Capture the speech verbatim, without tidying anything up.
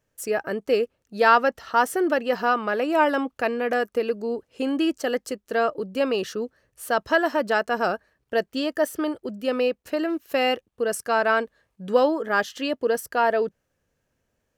स्य अन्ते, यावत् हासन् वर्यः मलयाळम् कन्नड तेलुगु हिन्दी चलच्चित्र उद्यमेषु सफलः जातः, प्रत्येकस्मिन् उद्यमे फिल्म् फेर् पुरस्कारान्, द्वौ राष्ट्रियपुरस्कारौ